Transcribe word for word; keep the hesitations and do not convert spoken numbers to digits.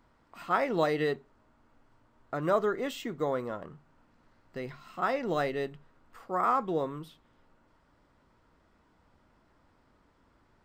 highlighted another issue going on. They highlighted problems